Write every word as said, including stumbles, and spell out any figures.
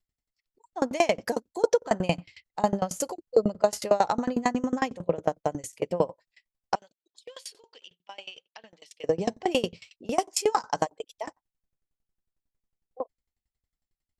なので、学校とかね、あの、すごく昔はあまり何もないところだったんですけど、あの、土地はすごくいっぱいあるんですけど、やっぱり家賃は上がってきた。